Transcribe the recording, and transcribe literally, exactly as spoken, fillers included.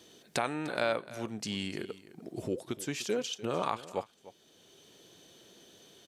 Dann äh, wurden die hochgezüchtet, ne, acht Wochen.